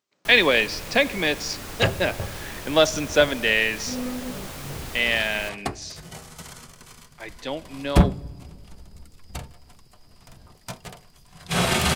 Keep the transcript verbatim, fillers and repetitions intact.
Anyways, ten commits in less than seven days, and I don't know.